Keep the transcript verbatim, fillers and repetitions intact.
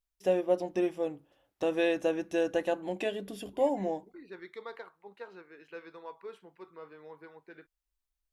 Si t'avais pas ton téléphone, t'avais, t'avais ta, ta carte bancaire et tout sur toi au moins? Oui, j'avais que ma carte bancaire, j'avais, je l'avais dans ma poche, mon pote m'avait enlevé mon téléphone.